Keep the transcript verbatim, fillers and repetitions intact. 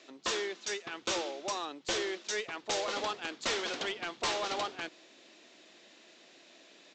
One, two, three and four, one, two, three and four and a one and two and a three and four and a one and